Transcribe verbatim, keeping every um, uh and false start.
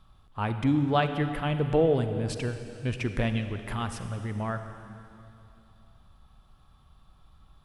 "I do like your kind of bowling, mister," Mister Benyon would constantly remark.